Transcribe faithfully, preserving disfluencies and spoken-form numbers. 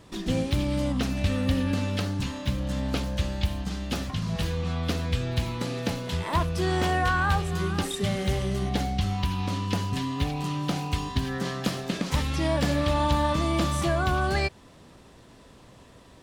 been through. After all's been said, after all it's